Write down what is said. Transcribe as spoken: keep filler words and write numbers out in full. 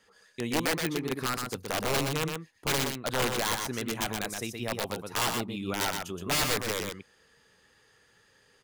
You know, you mentioned maybe the concept of doubling him, putting Adoree Jackson, maybe having that safety help over the top. Maybe you have Julian Love or Jeremy